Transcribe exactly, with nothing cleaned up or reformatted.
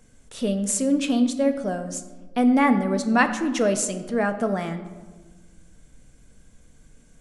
Kings soon changed their clothes, and then there was much rejoicing throughout the land.